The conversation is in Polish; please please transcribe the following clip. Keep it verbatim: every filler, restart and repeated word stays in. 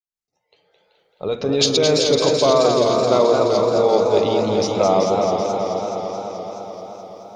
Ale te nieszczęsne kopalnie wybrały nam głowy i inne sprawy.